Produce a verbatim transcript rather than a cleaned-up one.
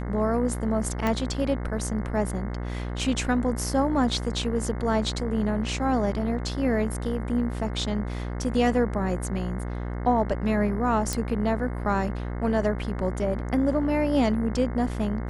Laura was the most agitated person present. She trembled so much that she was obliged to lean on Charlotte, and her tears gave the infection to the other bridesmaids, all but Mary Ross, who could never cry when other people did, and little Mary Ann, who did nothing